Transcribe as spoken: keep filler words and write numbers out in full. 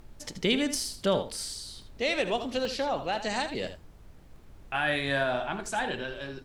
David Stoltz. David, welcome to the show. Glad to have you. I, uh, I'm excited. Uh,